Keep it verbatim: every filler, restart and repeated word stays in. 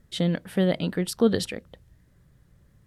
for the Anchorage School District.